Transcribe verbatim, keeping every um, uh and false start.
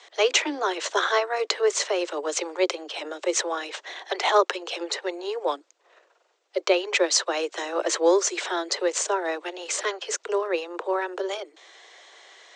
Later in life, the high road to his favour was in ridding him of his wife and helping him to a new one. A dangerous way, though, as Wolsey found to his sorrow when he sank his glory in poor Anne Boleyn.